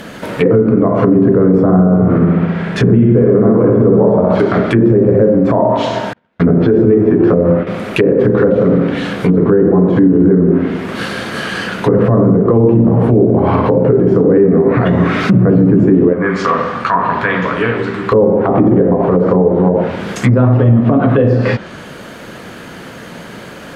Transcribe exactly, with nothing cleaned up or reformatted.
it opened up for me to go inside. And to be fair, when I got into the box, I, I did take a heavy touch, and I just needed to get it to Crescent. It was a great one two with him. Got in front of the goalkeeper, I thought, oh, I've got to put this away now. And as you can see, it went in, so I can't complain. But yeah, it was a good goal. Happy to get my first goal as well. Exactly, in front of this